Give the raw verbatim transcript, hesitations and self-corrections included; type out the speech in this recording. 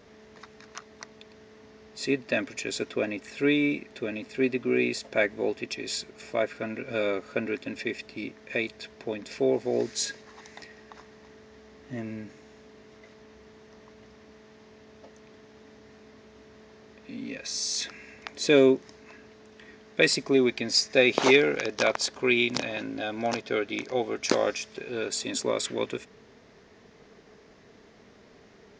Seat temperatures are twenty-three, twenty-three degrees, pack voltage is five hundred, uh, one hundred fifty-eight point four volts, and yes, so basically we can stay here at that screen and uh, monitor the overcharged uh, since last water.